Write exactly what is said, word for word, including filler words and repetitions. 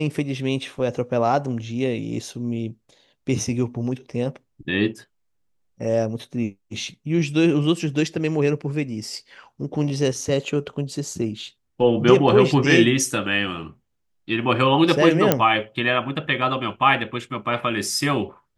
infelizmente foi atropelado um dia e isso me perseguiu por muito tempo. Eita. É muito triste. E os dois, os outros dois também morreram por velhice. Um com dezessete e outro com dezesseis. Pô, o meu morreu Depois por dele. velhice também, mano. E ele morreu logo depois Sério do meu mesmo? pai, porque ele era muito apegado ao meu pai. Depois que meu pai faleceu.